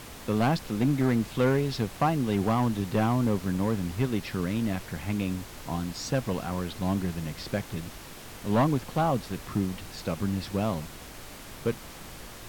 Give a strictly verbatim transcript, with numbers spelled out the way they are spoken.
The last lingering flurries have finally wound down over northern hilly terrain after hanging on several hours longer than expected, along with clouds that proved stubborn as well. But